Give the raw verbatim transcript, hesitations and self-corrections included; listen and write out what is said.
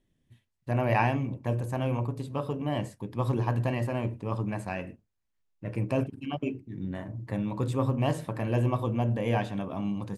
ثانوي عام، تالتة ثانوي ما كنتش باخد ماس، كنت باخد لحد تانية ثانوي كنت باخد ماس عادي. لكن تالتة ثانوي كان كان ما كنتش باخد ماس، فكان لازم اخد مادة ايه عشان ابقى